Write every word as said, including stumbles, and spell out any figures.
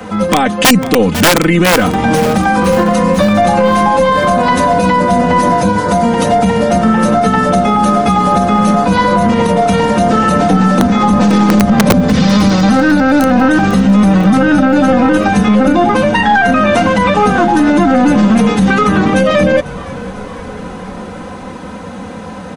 Paquito de Rivera.